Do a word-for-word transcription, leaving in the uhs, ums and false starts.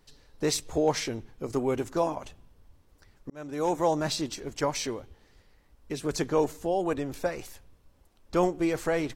this portion of the Word of God. Remember, the overall message of Joshua is we're to go forward in faith. Don't be afraid.